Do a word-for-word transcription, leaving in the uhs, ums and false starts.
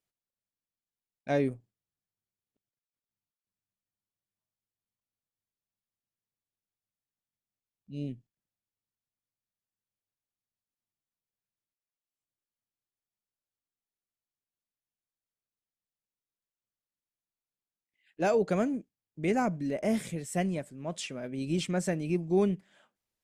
ايوه. امم. لا، وكمان بيلعب لاخر ثانيه في الماتش، ما بيجيش مثلا يجيب جون